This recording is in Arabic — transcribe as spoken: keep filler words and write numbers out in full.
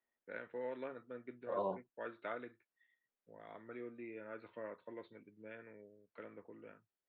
فاهم؟ فهو والله ندمان جدًا وعايز اه. يخف وعايز يتعالج، وعمّال يقول لي أنا عايز أخ أتخلّص من الإدمان والكلام ده كلّه يعني.